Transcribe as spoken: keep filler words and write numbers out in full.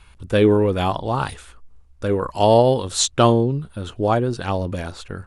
but they were without life. They were all of stone, as white as alabaster,